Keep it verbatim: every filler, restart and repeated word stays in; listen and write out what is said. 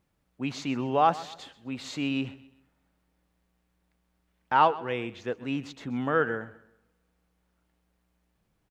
We see lust, we see outrage that leads to murder.